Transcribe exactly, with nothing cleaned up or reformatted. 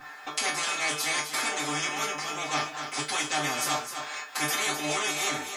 그들에게 제 큰 의문을 풀고가 붙어있다면서 그들이 오늘